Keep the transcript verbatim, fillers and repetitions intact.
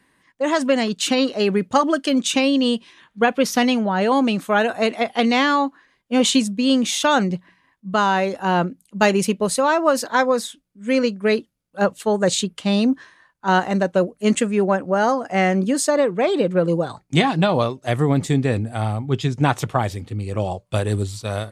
There has been a cha- a Republican Cheney representing Wyoming for, and, and now, you know, she's being shunned by um, by these people. So I was I was really grateful that she came. Uh, and that the interview went well, and you said it rated really well. Yeah, no, well, everyone tuned in, um, which is not surprising to me at all. But it was uh,